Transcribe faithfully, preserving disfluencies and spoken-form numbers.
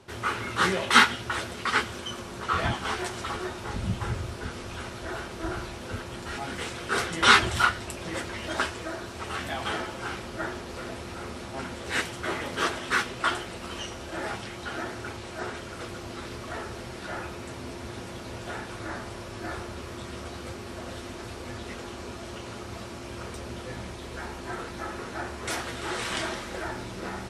Heel. Down. Under. Heel. Heel. Out. Under. Heel.